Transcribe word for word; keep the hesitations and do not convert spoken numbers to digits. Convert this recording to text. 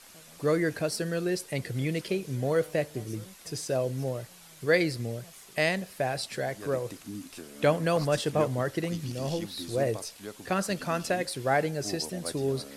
Grow your customer list and communicate more effectively to sell more, raise more, and fast-track growth. Don't know much about marketing? No sweat. Constant Contact's writing assistant tools